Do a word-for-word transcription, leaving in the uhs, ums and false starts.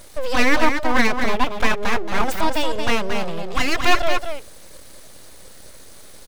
ಯಾವ